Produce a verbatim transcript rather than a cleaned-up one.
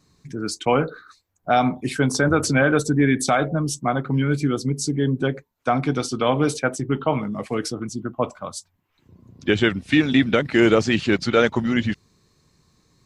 Das ist toll. Ähm, ich finde es sensationell, dass du dir die Zeit nimmst, meiner Community was mitzugeben. Dirk, danke, dass du da bist. Herzlich willkommen im Erfolgsoffensive Podcast. Ja, Steffen, vielen lieben Dank, dass ich zu deiner Community